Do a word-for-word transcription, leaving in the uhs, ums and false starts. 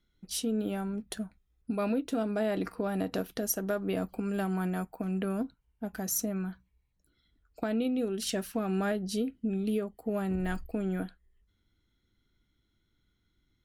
chini ya mto. Mbwa mwitu ambaye alikuwa anatafuta sababu ya kumla mwana-kondoo akasema, "Kwa nini ulichafua maji niliyokuwa ninakunywa?"